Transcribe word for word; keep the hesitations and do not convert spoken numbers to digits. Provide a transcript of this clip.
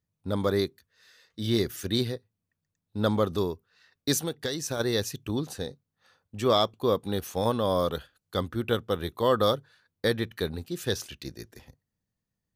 Number ایک، یہ free ہے۔ نمبر دو، اس میں کئی سارے ایسے ٹولز ہیں جو آپ کو اپنے فون اور کمپیوٹر پر ریکارڈ اور ایڈٹ کرنے کی فیسلٹی دیتے ہیں۔